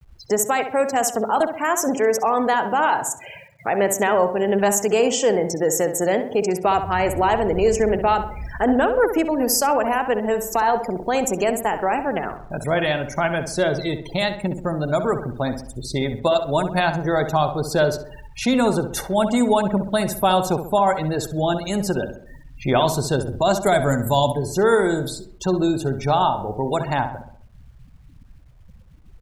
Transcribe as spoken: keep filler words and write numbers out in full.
despite protests from other passengers on that bus. TriMet's now opened an investigation into this incident. K two's Bob Pye is live in the newsroom. And Bob, a number of people who saw what happened have filed complaints against that driver now. That's right, Anna. TriMet says it can't confirm the number of complaints it's received, but one passenger I talked with says she knows of twenty-one complaints filed so far in this one incident. She also says the bus driver involved deserves to lose her job over what happened.